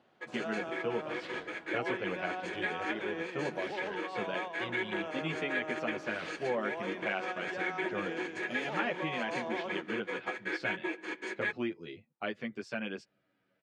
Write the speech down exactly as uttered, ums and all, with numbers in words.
get rid of the filibuster. That's what they would have to do. They have to get rid of the filibuster so that any anything that gets on the Senate floor can be passed by a simple majority. And in my opinion, I think we should get rid of the, the Senate completely. I think the Senate is